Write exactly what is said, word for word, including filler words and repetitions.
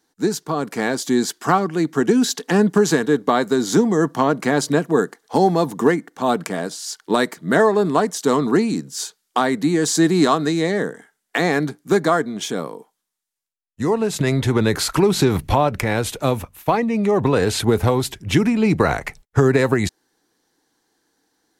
This podcast is proudly produced and presented by the Zoomer Podcast Network, home of great podcasts like Marilyn Lightstone Reads, Idea City on the Air, and The Garden Show. You're listening to an exclusive podcast of Finding Your Bliss with host Judy Liebrack. Heard every